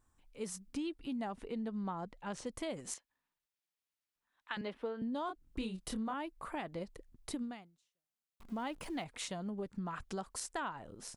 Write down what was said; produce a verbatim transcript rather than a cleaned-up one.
is deep enough in the mud as it is, and it will not be to my credit to mention my connection with Matlock Styles.